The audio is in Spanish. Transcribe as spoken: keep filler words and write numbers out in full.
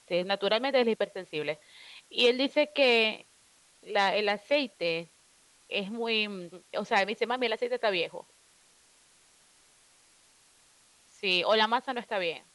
Sí, naturalmente es hipersensible. Y él dice que la, el aceite es muy, mm, o sea, me dice, mami, el aceite está viejo. Sí, o la masa no está bien.